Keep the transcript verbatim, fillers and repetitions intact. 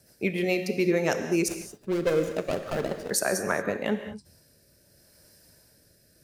You do need to be doing at least three days of like hard exercise, in my opinion.